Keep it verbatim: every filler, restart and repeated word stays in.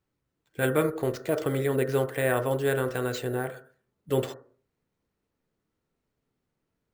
L'album compte quatre millions d'exemplaires vendus à l'international, dont